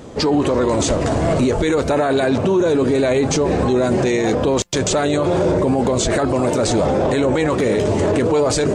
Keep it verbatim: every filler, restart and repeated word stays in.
Mucho gusto reconocerlo y espero estar a la altura de lo que él ha hecho durante todos estos años como concejal por nuestra ciudad. Es lo menos que, que puedo hacer.